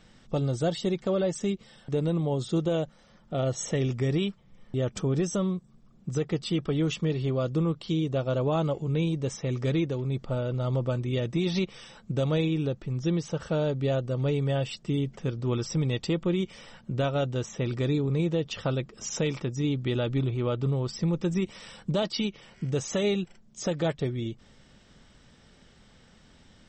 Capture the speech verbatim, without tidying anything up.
خپل نظر شریکولای شي. د نن موضوع د سیلګری یا ټوریزم، ځکه چې په یو شمېر هیوادونو کې د غروانه اونۍ د سیلګری د اونۍ په نامه باندې یادېږي. د مې له پنځمې څخه بیا د مې میاشتې تر دولسمې نیټې پورې دغه د سیلګری اونۍ ده چې خلک سیل ته ځي، بیلابیلو هیوادونو او سیمو ته ځي. دا چې د سیل څه ګټه وي.